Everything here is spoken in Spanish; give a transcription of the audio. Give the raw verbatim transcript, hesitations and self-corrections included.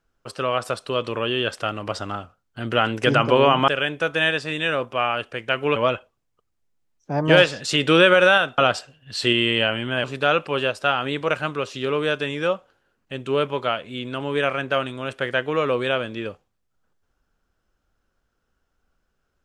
Pues te lo gastas tú a tu rollo y ya está, no pasa nada. En plan, que Sin tampoco problema. mamá te renta tener ese dinero para espectáculos. Igual. Yo es, Además, si tú de verdad, alas, si a mí me da y tal, pues ya está. A mí, por ejemplo, si yo lo hubiera tenido en tu época y no me hubiera rentado ningún espectáculo, lo hubiera vendido.